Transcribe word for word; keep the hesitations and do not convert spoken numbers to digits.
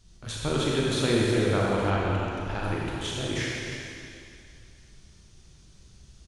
I suppose he didn't say anything about what happened at the Paddington station.